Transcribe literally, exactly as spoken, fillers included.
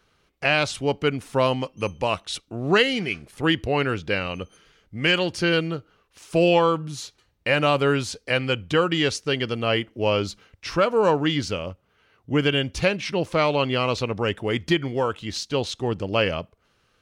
ass whooping from the Bucks. Raining three-pointers down. Middleton, Forbes, and others. And the dirtiest thing of the night was Trevor Ariza with an intentional foul on Giannis on a breakaway. Didn't work. He still scored the layup.